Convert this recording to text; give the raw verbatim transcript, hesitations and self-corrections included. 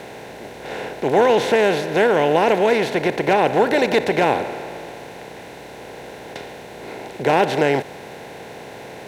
The world says there are a lot of ways to get to God. We're going to get to God. God's name